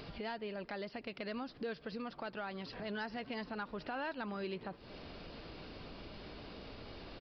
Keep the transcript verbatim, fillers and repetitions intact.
ciudad y la alcaldesa que queremos de los próximos cuatro años. En unas elecciones tan ajustadas, la movilización